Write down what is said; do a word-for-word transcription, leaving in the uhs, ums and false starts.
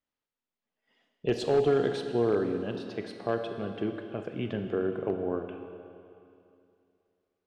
Its older Explorer unit takes part in the Duke of Edinburgh Award.